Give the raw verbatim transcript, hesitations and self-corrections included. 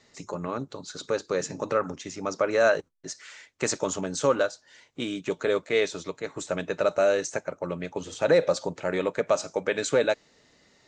¿no? Entonces, pues puedes encontrar muchísimas variedades que se consumen solas y yo creo que eso es lo que justamente trata de destacar Colombia con sus arepas, contrario a lo que pasa con Venezuela,